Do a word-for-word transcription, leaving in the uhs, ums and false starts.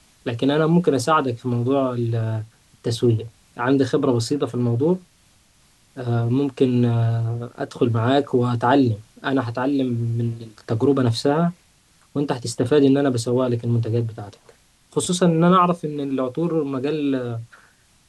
لكن أنا ممكن أساعدك في موضوع ال- التسويق. عندي خبرة بسيطة في الموضوع. آه، ممكن آه، أدخل معاك وأتعلم. أنا هتعلم من التجربة نفسها، وأنت هتستفاد إن أنا بسوق لك المنتجات بتاعتك. خصوصا إن أنا أعرف إن العطور مجال